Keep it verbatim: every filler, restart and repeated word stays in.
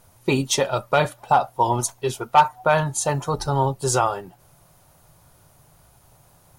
Feature of both platforms is the backbone central tunnel design.